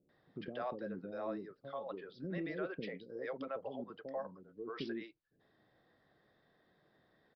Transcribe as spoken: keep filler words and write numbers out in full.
to adopt that as the value of colleges. And they made other changes. They opened up a whole new department of diversity